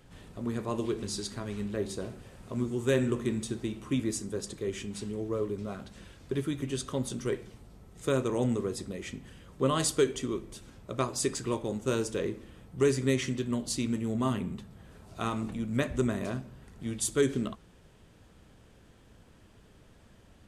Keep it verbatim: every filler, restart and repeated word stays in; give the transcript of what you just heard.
And we have other witnesses coming in later, and we will then look into the previous investigations and your role in that. But if we could just concentrate further on the resignation. When I spoke to you at about six o'clock on Thursday, resignation did not seem in your mind. Um, you'd met the mayor, you'd spoken